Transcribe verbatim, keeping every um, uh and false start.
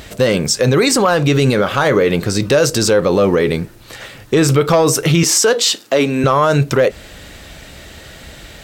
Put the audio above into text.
things. And the reason why I'm giving him a high rating, because he does deserve a low rating, is because he's such a non-threat